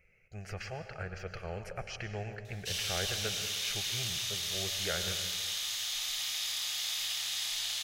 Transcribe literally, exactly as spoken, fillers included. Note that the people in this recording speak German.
Sofort eine Vertrauensabstimmung im entscheidenden Shogin, wo sie eine